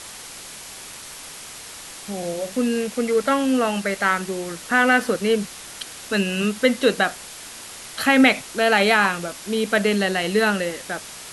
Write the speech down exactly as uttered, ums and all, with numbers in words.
โหคุณคุณยูต้องลองไปตามดูภาคล่าสุดนี่เหมือนเป็นจุดแบบไคลแม็กซ์หลายๆอย่างแบบมีประเด็นหลายๆเรื่องเลยแบบ